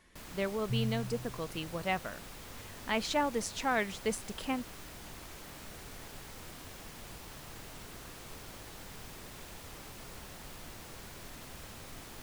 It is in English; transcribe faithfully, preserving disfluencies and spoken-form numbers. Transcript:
There will be no difficulty whatever. I shall discharge this decant...